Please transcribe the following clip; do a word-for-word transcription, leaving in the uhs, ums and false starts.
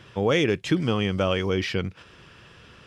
oh eight, a two million valuation.